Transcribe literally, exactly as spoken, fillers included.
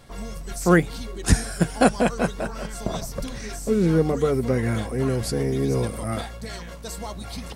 free. I'm just get my brother back out. You know what I'm saying? You know, I,